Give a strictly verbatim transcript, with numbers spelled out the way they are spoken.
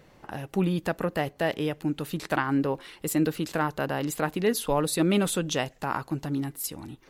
eh, pulita, protetta e appunto filtrando, essendo filtrata dagli strati del suolo, sia meno soggetta a contaminazioni.